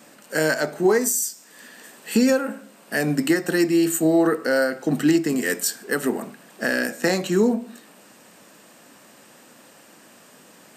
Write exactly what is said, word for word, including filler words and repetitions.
uh, a quiz here and get ready for uh, completing it, everyone. Uh, thank you.